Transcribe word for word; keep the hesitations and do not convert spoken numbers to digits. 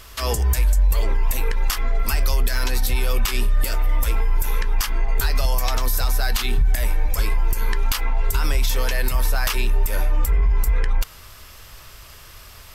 Oh, hey, oh, hey. Might go down as G O D, yeah, wait. I go hard on Southside G, hey, wait. I make sure that Northside E, yeah.